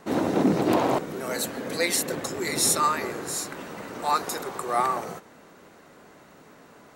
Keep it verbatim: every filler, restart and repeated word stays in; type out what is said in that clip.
You know, as we place the Kuya signs onto the ground,